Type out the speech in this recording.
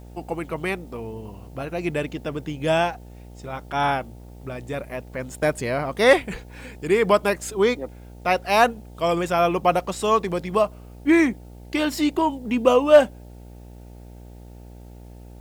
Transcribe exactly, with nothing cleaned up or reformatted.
mau komen-komen tuh. Balik lagi dari kita bertiga, silakan belajar advance stats ya, oke? Okay? Jadi buat next week yep. tight end, kalau misalnya lu pada kesel tiba-tiba, ih Kelsey kok di bawah,